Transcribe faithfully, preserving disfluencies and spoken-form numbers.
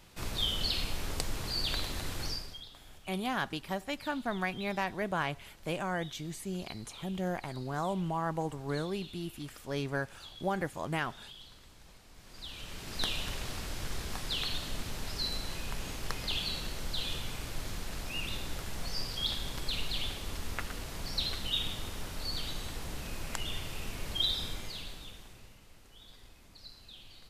And yeah, because they come from right near that ribeye, they are juicy and tender and well marbled, really beefy flavor. Wonderful. Now,